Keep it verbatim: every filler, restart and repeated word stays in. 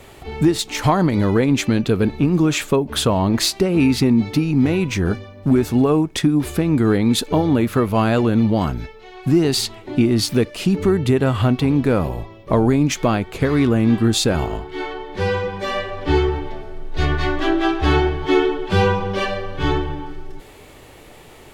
This charming arrangement of an English folk song stays in D major with low two fingerings only for violin one. This is The Keeper Did a Hunting Go, arranged by Carrie Lane Grissell.